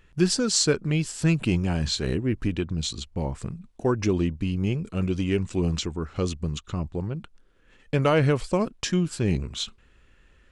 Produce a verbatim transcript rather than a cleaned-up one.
"This has set me thinking, I say," repeated Missus Boffin, cordially beaming under the influence of her husband's compliment. "And I have thought two things.